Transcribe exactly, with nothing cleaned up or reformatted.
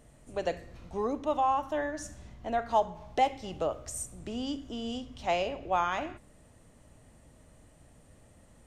with a group of authors, and they're called Beky Books, B E K Y.